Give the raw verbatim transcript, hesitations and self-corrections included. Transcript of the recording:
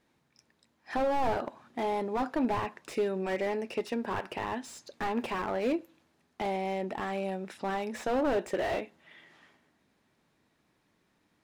Hello, and welcome back to Murder in the Kitchen podcast. I'm Callie, and I am flying solo today.